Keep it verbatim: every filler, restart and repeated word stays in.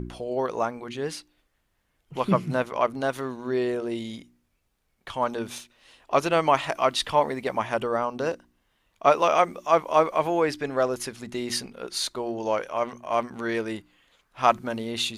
poor at languages. Like I've never, I've never really kind of, I don't know, my he- I just can't really get my head around it. I like I'm, I've, I've, I've always been relatively decent at school. Like I'm, I haven't really had many issues.